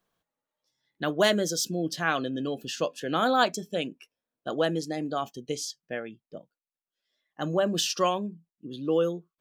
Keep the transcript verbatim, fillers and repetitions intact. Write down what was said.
Now, Wem is a small town in the north of Shropshire, and I like to think that Wem is named after this very dog. And Wem was strong, he was loyal,